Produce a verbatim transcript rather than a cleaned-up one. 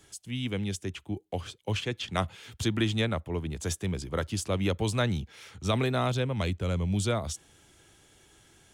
ve městečku Ošečna, přibližně na polovině cesty mezi Vratislaví a Poznaní. Za Mlynářem, majitelem muzea